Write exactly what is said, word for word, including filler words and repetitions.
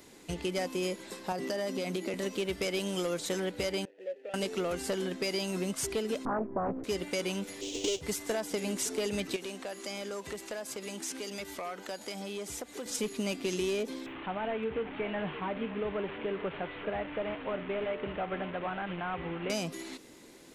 की जाती है। हर तरह के इंडिकेटर की repairing, load cell repairing, electronic load cell repairing, wing scale के आम पार्ट की रिपेयरिंग, किस तरह से विंग स्केल में चीटिंग करते हैं लोग, किस तरह से विंग स्केल में फ्रॉड करते हैं, ये सब कुछ सीखने के लिए हमारा यूट्यूब चैनल हाजी ग्लोबल स्केल को सब्सक्राइब करें और बेल आइकन का बटन दबाना ना भूलें।